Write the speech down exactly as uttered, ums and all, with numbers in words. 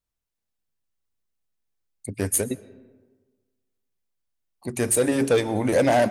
كنت هتسألي كنت هتسألي إيه؟ طيب قولي، أنا